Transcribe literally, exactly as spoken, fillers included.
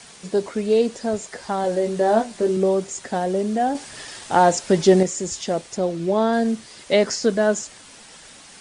the Creator's calendar, the Lord's calendar, as per Genesis chapter one, Exodus